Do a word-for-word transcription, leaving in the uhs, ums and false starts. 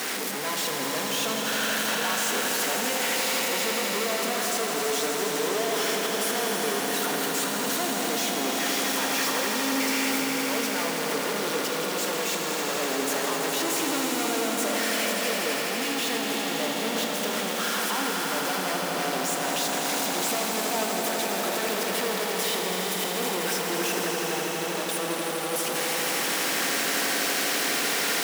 Naszą mężą klasy oceny, żeby było tak sobie, żeby było oceny. A to są oceny myśli. A szkolnik nie można powiedzieć, że dzieci są myśli zadowalające. One wszystkie są zadowalające. Jedne w mniejszym, inne w większym stopniu, ale wymagania mają starsze. Dosłownie prawda, coś tylko takie trafiło do nas siedemdziesiąt drugiego, jak sobie już